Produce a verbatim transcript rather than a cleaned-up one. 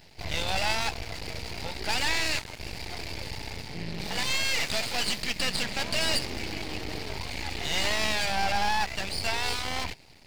Et voilà. Au câlin. Allez, trois fois du putain de sur le pâté. Et voilà, comme ça.